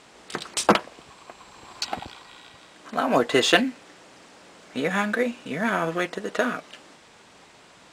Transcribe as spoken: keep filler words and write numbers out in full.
Hello, Mortician. Are you hungry? You're all the way to the top.